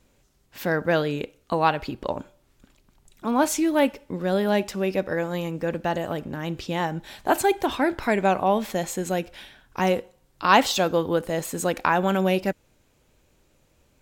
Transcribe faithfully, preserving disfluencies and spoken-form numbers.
for really a lot of people. Unless you like really like to wake up early and go to bed at like nine p.m. That's like the hard part about all of this is like I I've struggled with this is like I want to wake up